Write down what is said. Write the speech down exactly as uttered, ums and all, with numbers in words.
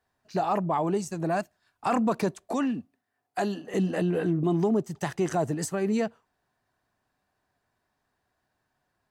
لا أربعة وليس ثلاث، أربكت كل المنظومة التحقيقات الإسرائيلية